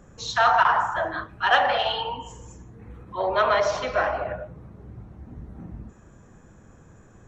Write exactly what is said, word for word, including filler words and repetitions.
Shavasana. Parabéns. Om Namah Shivaya.